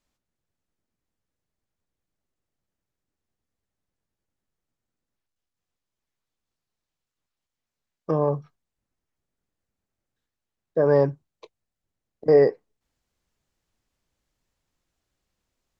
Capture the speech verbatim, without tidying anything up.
اه، تمام. إيه،